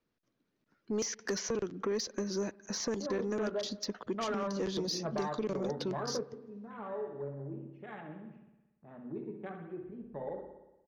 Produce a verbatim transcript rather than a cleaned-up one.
Miss Gasaro Grace aza asangira n'abacitse ku icumu rya Jenoside yakorewe Abatutsi.